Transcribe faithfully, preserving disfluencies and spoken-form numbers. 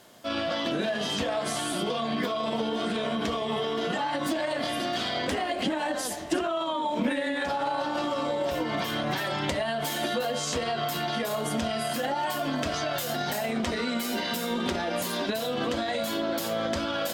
There's just one golden road I take, they can't throw me out. And if a ship goes missing, ain't me who gets the blame.